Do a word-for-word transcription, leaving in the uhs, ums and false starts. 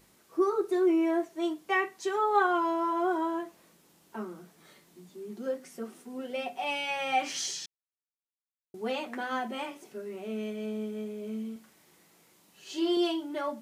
Who do you think that you are? Uh, you look so foolish with my best friend. She ain't no